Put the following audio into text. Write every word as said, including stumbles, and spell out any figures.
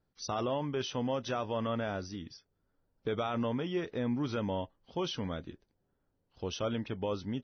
سلام به شما جوانان عزیز. به برنامه امروز ما خوش اومدید. خوشحالیم که باز میتونیم